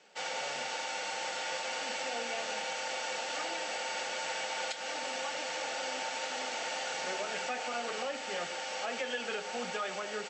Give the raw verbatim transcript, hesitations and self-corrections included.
In fact, what I would like here, I'll get a little bit of food dye while you're